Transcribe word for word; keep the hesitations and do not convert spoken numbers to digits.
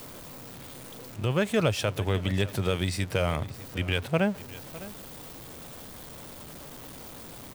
Dov'è che ho lasciato quel biglietto da visita di Briatore?